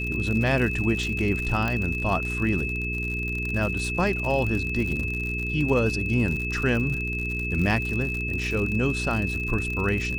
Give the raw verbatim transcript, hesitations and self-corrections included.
It was a matter to which he gave time and thought freely. Now, despite all his digging, he was again trim, immaculate, and showed no signs of perspiration.